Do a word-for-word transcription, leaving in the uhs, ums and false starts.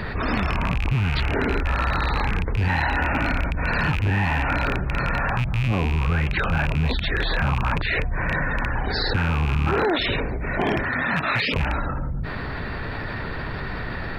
There. Oh, Rachel, I've missed you so much. So much. Hush now.